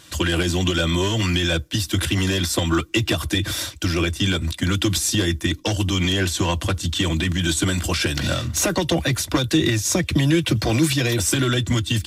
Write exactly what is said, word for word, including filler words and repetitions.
Entre les raisons de la mort, mais la piste criminelle semble écartée. Toujours est-il qu'une autopsie a été ordonnée. Elle sera pratiquée en début de semaine prochaine. cinquante ans exploités et cinq minutes pour nous virer. C'est le leitmotiv